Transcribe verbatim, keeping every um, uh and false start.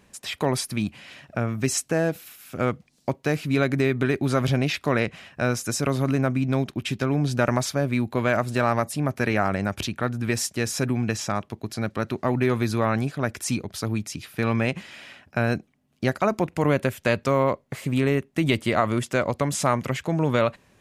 školství. Vy jste v, od té chvíle, kdy byly uzavřeny školy, jste se rozhodli nabídnout učitelům zdarma své výukové a vzdělávací materiály, například dvě stě sedmdesát, pokud se nepletu, audiovizuálních lekcí obsahujících filmy. Jak ale podporujete v této chvíli ty děti, a vy už jste o tom sám trošku mluvil,